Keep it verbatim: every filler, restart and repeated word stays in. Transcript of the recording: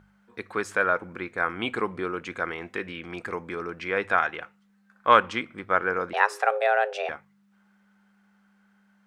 E questa è la rubrica Microbiologicamente di Microbiologia Italia. Oggi vi parlerò di astrobiologia.